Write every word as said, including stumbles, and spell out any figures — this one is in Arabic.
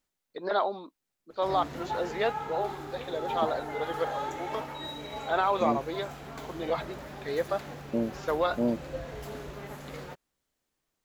ان انا اقوم مطلع فلوس ازيد واقوم داخل يا باشا على الدرايفر او الاوبر. انا عاوز مم. عربيه تاخدني لوحدي مكيفه، مم. السواق مم.